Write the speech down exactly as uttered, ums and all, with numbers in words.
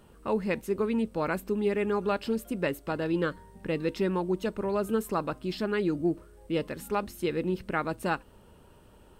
a u Hercegovini porast umjerene oblačnosti bez padavina. Predveče je moguća prolazna slaba kiša na jugu, vjetar slab sjevernih pravaca.